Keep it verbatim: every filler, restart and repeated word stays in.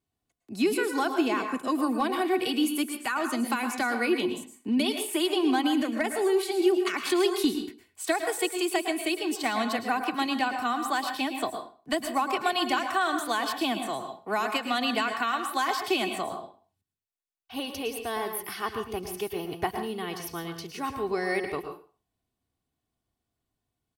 Users love the app with over one hundred eighty-six thousand five-star ratings. Make saving money the resolution you actually keep. Start the sixty second savings challenge at rocketmoney.com slash cancel. That's rocketmoney.com slash cancel. rocketmoney.com slash cancel. Hey, Taste Buds. Happy Thanksgiving. Bethany and I just wanted to drop a word before...